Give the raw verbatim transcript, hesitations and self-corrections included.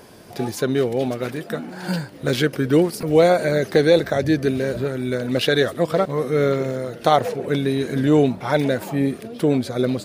اللي يسميه هو غاديك لا جي بي دو، وكذلك عديد المشاريع الأخرى. تعرفوا اللي اليوم عندنا في تونس على